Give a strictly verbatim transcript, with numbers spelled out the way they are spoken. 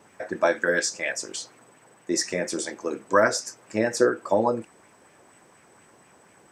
affected by various cancers. These cancers include breast cancer, colon